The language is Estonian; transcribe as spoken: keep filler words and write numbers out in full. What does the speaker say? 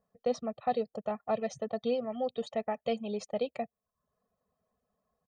Et esmalt harjutada, arvestada kliimamuutustega, tehniliste riketega,